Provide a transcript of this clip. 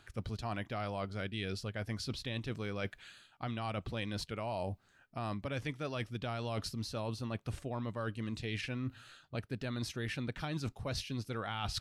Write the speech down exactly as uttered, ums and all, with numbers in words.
the Platonic dialogues ideas. Like, I think substantively, like, I'm not a Platonist at all. Um, but I think that, like, the dialogues themselves and, like, the form of argumentation, like the demonstration, the kinds of questions that are asked